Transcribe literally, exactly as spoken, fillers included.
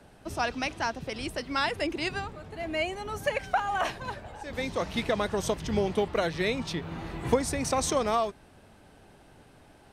Olha, como é que tá? Tá feliz? Tá demais? Tá incrível? Tô tremendo, não sei o que falar. Esse evento aqui que a Microsoft montou pra gente foi sensacional.